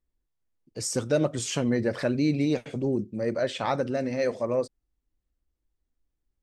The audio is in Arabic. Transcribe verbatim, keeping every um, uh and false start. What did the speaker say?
استخدامك للسوشيال ميديا تخليه ليه حدود، ما يبقاش عدد لا نهائي وخلاص.